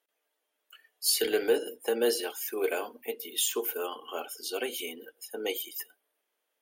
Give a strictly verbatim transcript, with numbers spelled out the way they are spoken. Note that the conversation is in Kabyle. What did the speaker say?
Selmed tamaziɣt tura i d-yessufeɣ ɣer teẓrigin tamagit.